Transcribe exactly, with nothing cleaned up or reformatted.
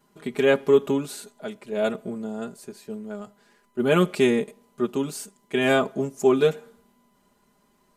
que crea Pro Tools al crear una sesión nueva. Primero que Pro Tools crea un folder